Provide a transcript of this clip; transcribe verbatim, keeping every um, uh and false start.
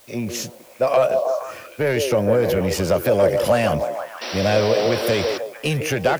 he's uh, very strong words when he says, I feel like a clown, you know, with the introduction.